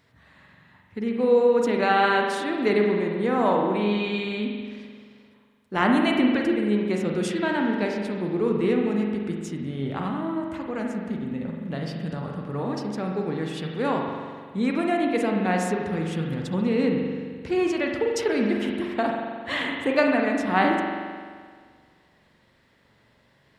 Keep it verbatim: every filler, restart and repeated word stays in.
그리고 제가 쭉 내려보면요, 우리 라니네 dim플트리님께서도 쉴만한 물가 신청곡으로 내용은 햇빛비치니, 아 탁월한 선택이네요. 날씨 변화와 더불어 신청곡 올려주셨고요. 이분현님께서 한 말씀 더 해주셨네요. 저는 페이지를 통째로 입력했다가 생각나면 잘